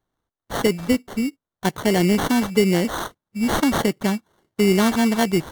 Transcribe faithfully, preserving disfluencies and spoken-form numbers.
Cette vécut, après la naissance d'Énès, huit cent sept ans, et il engendra des